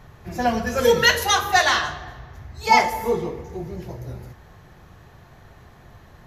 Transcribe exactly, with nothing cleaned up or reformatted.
C'est la vérité. Vous même soit fait là. Yes.